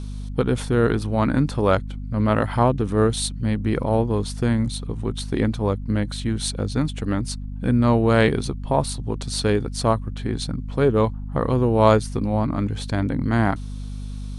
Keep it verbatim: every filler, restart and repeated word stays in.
But if there is one intellect, no matter how diverse may be all those things of which the intellect makes use as instruments, in no way is it possible to say that Socrates and Plato are otherwise than one understanding man.